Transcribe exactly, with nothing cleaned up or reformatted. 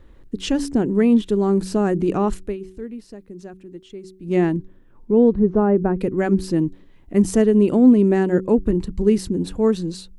The chestnut ranged alongside the off-bay thirty seconds after the chase began, rolled his eye back at Remsen, and said in the only manner open to policemen's horses,